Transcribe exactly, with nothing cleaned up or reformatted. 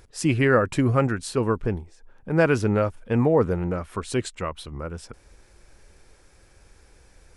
See, here are two hundred silver pennies, and that is enough and more than enough for six drops of medicine."